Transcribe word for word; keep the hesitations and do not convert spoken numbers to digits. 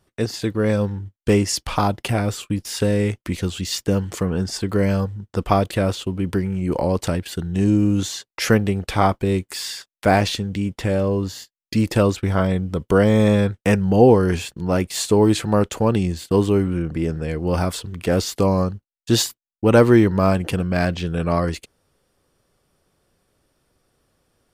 Instagram-based podcast, we'd say, because we stem from Instagram. The podcast will be bringing you all types of news, trending topics, fashion details, details behind the brand, and more, like stories from our twenties. Those will even be in there. We'll have some guests on. Just whatever your mind can imagine and ours.